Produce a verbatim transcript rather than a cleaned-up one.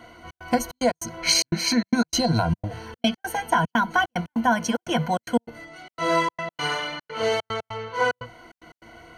S B S 时事热线栏目，每周三早上八点半到九点播出。